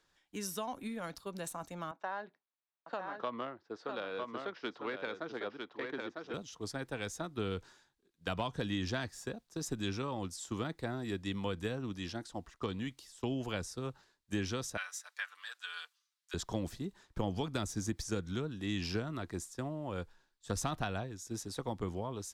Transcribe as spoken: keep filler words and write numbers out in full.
ils ont eu un trouble de santé mentale commun. Commun, c'est ça, la, commun. C'est ça que je trouvais intéressant. J'ai regardé quelques épisodes. Je trouve ça intéressant de... D'abord que les gens acceptent, c'est déjà, on le dit souvent, quand il y a des modèles ou des gens qui sont plus connus qui s'ouvrent à ça, déjà, ça, ça permet de, de se confier. Puis on voit que dans ces épisodes-là, les jeunes en question euh, se sentent à l'aise. C'est ça qu'on peut voir. Là.